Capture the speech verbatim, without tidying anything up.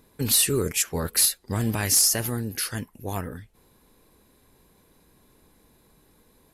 Sewage works run by Severn Trent Water.